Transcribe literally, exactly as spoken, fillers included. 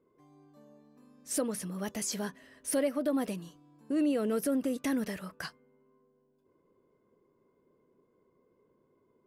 そもそも私はそれほどまでに海を望んでいたのだろうか。